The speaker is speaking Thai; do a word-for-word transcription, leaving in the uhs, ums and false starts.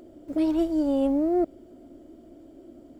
ไม่ได้ยิน